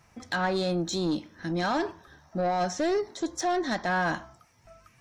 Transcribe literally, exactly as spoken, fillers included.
아이엔지 하면 무엇을 추천하다,